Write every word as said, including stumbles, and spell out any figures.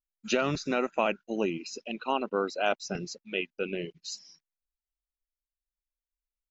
Jones notified police, and Conover's absence made the news.